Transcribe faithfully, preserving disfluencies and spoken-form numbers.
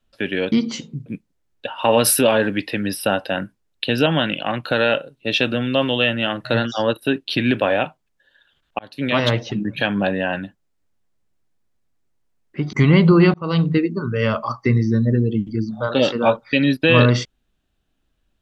veriyor. Hiç Havası ayrı bir temiz zaten. Keza ama hani Ankara yaşadığımdan dolayı hani Ankara'nın evet, havası kirli bayağı. Artvin bayağı gerçekten kirli. mükemmel yani. Peki Güneydoğu'ya falan gidebildin mi? Veya Akdeniz'de nerelere gezdin? Ben Kanka mesela Akdeniz'de Maraş